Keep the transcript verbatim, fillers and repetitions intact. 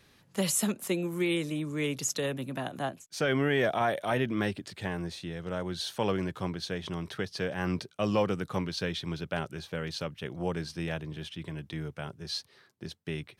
There's something really, really disturbing about that. So, Maria, I, I didn't make it to Cannes this year, but I was following the conversation on Twitter, and a lot of the conversation was about this very subject. What is the ad industry going to do about this this big